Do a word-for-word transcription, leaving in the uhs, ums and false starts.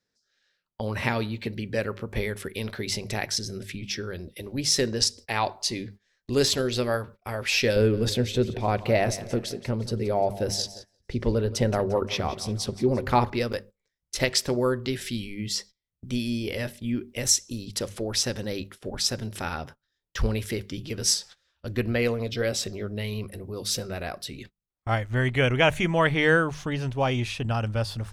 on how you can be better prepared for increasing taxes in the future. And, and we send this out to listeners of our, our show, listeners to the podcast, and folks that come into the office, people that attend our workshops. And so if you want a copy of it, text the word diffuse, D E F U S E, to four seven eight, four seven five, two zero five zero. Give us a good mailing address and your name, and we'll send that out to you. All right, very good. We got a few more here. Reasons why you should not invest in a